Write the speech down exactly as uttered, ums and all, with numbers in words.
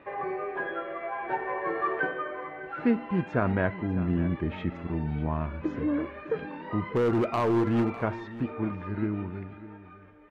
Fetița mea cu minte și frumoasă, cu părul auriu ca spicul grâului,